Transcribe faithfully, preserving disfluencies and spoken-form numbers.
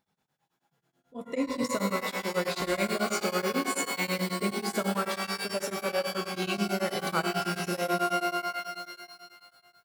Well, thank you so much for sharing those stories, and thank you so much, Professor Feta, for being here and talking to me today.